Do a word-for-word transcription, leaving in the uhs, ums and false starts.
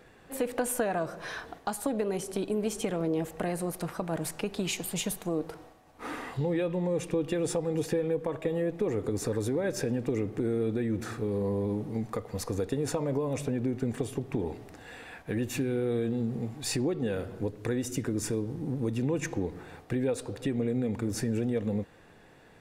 В цифтосерах особенности инвестирования в производство в Хабаровске какие еще существуют? Ну, я думаю, что те же самые индустриальные парки, они ведь тоже, как говорится, развиваются, они тоже э, дают, э, как вам сказать, они самое главное, что они дают инфраструктуру. Ведь э, сегодня вот провести, как говорится, в одиночку привязку к тем или иным, как говорится, инженерным